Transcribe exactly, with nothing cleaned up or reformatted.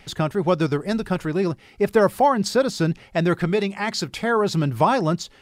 this country, whether they're in the country legally, if they're a foreign citizen and they're committing acts of terrorism and violence,